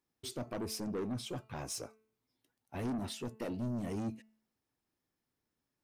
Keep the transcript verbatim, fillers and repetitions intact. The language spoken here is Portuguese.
está aparecendo aí na sua casa, aí na sua telinha aí,